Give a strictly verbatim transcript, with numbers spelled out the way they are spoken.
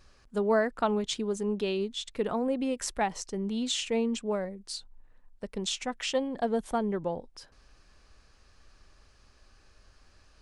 The work on which he was engaged could only be expressed in these strange words: the construction of a thunderbolt.